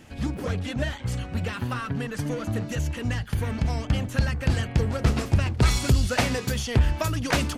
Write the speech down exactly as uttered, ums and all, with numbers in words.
You break your necks. We got five minutes for us to disconnect from all intellect and let the rhythm affect us to lose our inhibition. Follow your intuition.